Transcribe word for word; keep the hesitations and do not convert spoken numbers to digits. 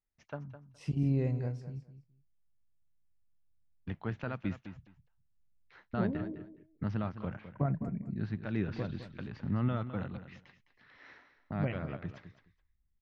Está. Sí, venga, sí. Le cuesta la pista. No, mentira, mentira. Uh, No se la va a cobrar. ¿Cuánto? Yo soy calidoso, yo soy calidoso. No le va a cobrar la pista. No va a Bueno, cobrar la pista.